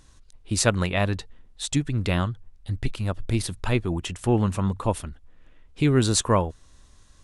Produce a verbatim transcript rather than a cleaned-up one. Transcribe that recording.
he suddenly added, stooping down and picking up a piece of paper which had fallen from the coffin. "Here is a scroll.